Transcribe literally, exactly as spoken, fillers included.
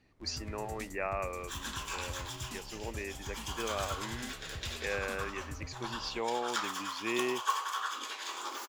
Ou sinon, il y a, euh, euh, il y a souvent des, des activités dans la rue, euh, il y a des expositions, des musées.